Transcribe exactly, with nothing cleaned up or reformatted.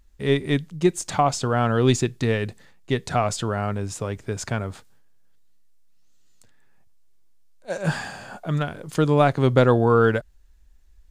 it, it gets tossed around, or at least it did get tossed around as like this kind of, uh, I'm not, for the lack of a better word,